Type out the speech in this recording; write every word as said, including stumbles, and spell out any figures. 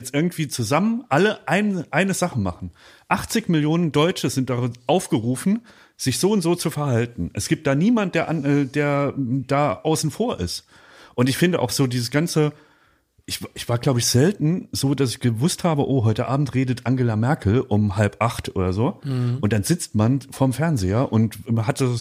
jetzt irgendwie zusammen alle ein, eine Sache machen. achtzig Millionen Deutsche sind darin aufgerufen, sich so und so zu verhalten. Es gibt da niemand, der, an, der da außen vor ist. Und ich finde auch so dieses ganze, ich, ich war, glaube ich, selten so, dass ich gewusst habe, oh, heute Abend redet Angela Merkel um halb acht oder so. Mhm. Und dann sitzt man vorm Fernseher und hat das